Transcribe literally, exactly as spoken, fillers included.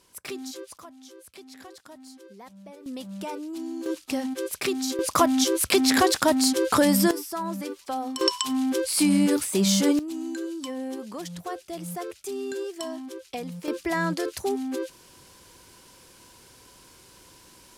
Scritch, scrotch, scritch, scrotch, scrotch, l'appel mécanique. Scritch, scrotch, scritch, scrotch, scrotch, creuse sans effort. Sur ses chenilles, gauche droite, elle s'active. Elle fait plein de trous.